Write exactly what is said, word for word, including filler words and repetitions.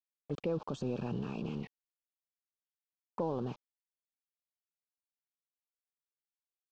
keuhkosiirrännäinen. kolme.